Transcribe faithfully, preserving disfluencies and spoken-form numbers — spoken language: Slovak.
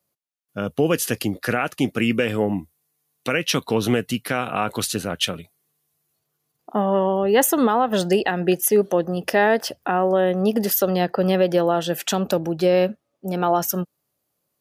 povedz takým krátkym príbehom, prečo kozmetika a ako ste začali? O, ja som mala vždy ambíciu podnikať, ale nikdy som nejako nevedela, že v čom to bude. Nemala som